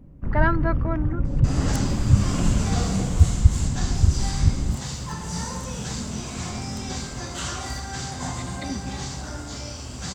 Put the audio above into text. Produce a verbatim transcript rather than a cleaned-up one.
الكلام ده كله.